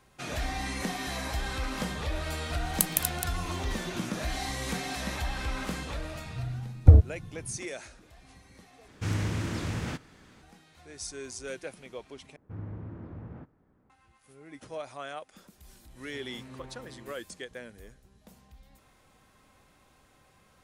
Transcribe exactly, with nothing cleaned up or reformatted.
Lake Glacier. This has uh, definitely got bush camp. Really quite high up, really quite challenging road to get down here.